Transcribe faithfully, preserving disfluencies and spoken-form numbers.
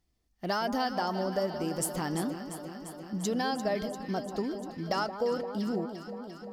ರಾಧಾ ದಾಮೋದರ್ ದೇವಸ್ಥಾನ, ಜುನಾಗಢ್ ಮತ್ತು ಡಾಕೋರ್ ಇವು